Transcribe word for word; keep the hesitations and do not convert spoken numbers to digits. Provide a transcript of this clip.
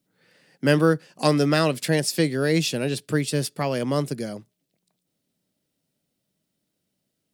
Remember on the Mount of Transfiguration, I just preached this probably a month ago.